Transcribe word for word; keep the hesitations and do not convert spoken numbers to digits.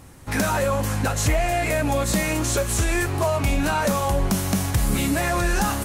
Grają, nadzieje młodzieńcze przypominają. Minęły lata.